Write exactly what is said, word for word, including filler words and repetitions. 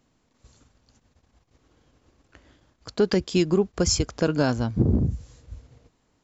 кто такие группа сектор газа